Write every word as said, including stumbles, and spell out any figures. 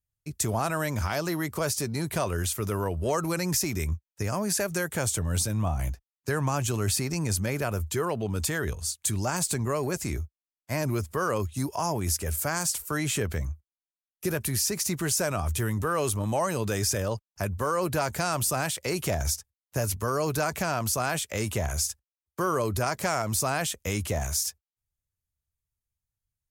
To honoring highly requested new colors for their award-winning seating, they always have their customers in mind. Their modular seating is made out of durable materials to last and grow with you. And with Burrow, you always get fast, free shipping. Get up to sixty percent off during Burrow's Memorial Day sale at burrow.com slash ACAST. That's burrow.com slash ACAST. burrow.com slash ACAST.